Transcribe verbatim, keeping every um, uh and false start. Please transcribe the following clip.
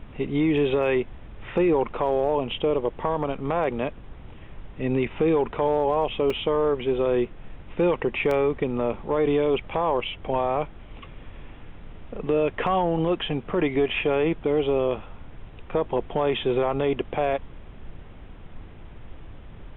It uses a field coil instead of a permanent magnet, and the field coil also serves as a filter choke in the radio's power supply. The cone looks in pretty good shape. There's a couple of places that I need to pat